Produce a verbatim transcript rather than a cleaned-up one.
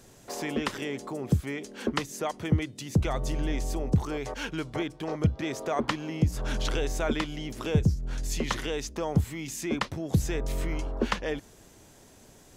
Accéléré qu'on le fait, mes sapes et mes disques ardilés sont prêts. Le béton me déstabilise, je reste à l'ivresse. Si je reste en vie, c'est pour cette fille. Elle